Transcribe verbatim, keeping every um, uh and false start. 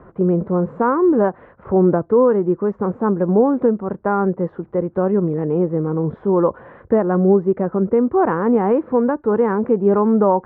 Divertimento Ensemble, fondatore di questo ensemble molto importante sul territorio milanese, ma non solo, per la musica contemporanea, e fondatore anche di Rondò,